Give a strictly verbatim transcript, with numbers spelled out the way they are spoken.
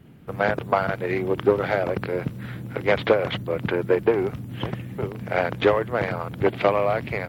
A man's mind that he would go to Halleck uh, against us, but uh, they do. And George Mahon, good fellow like him.